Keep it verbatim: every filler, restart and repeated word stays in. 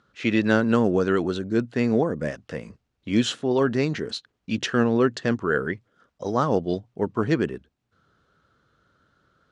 She did not know whether it was a good thing or a bad thing, useful or dangerous, eternal or temporary, allowable or prohibited.